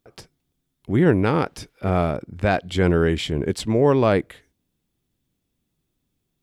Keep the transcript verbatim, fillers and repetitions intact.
we are not uh, that generation. It's more like